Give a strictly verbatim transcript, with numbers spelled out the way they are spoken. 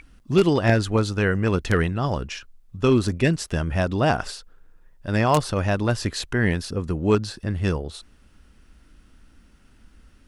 Little as was their military knowledge, those against them had less, and they also had less experience of the woods and hills.